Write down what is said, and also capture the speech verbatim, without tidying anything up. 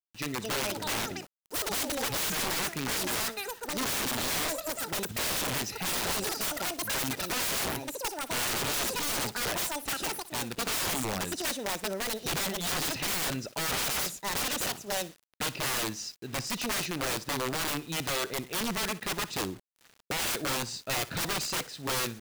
Junior's birthday. And the problem was, the situation was they were running his hands off having sex with, because the situation was they were running either an inverted cover two, or it was uh, cover six with